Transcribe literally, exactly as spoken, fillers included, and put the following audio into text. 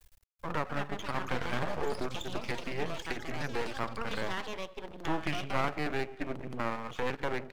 और अपना कुछ काम कर रहा है, वो दूसरे से कहती है स्थिति में बैल काम कर रहा है। तू किस गाँव के व्यक्ति, शहर का व्यक्ति